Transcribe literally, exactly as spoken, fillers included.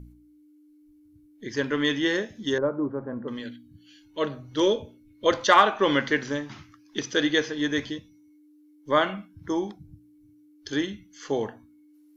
एक सेंट्रोमियर ये है, ये रहा दूसरा सेंट्रोमियर, और दो और चार क्रोमेटिड्स हैं इस तरीके से। ये देखिए वन टू थ्री फोर,